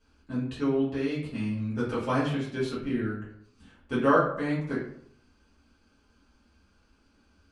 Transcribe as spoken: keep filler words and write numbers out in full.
until day came that the flashes disappeared. The dark bank that